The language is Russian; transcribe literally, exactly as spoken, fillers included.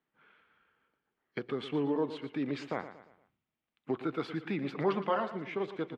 Это своего рода святые места. Вот это святые места. Можно по-разному еще раз к этому